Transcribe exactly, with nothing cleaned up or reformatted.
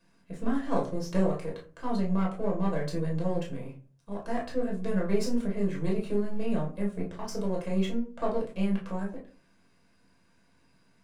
If my health was delicate, causing my poor mother to indulge me, ought that to have been a reason for his ridiculing me on every possible occasion, public and private?